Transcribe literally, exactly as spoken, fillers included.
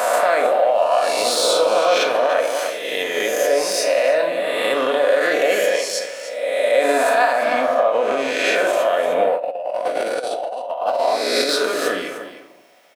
So much of life, big things and everyday things. And in fact, you probably should find more. It's good for you.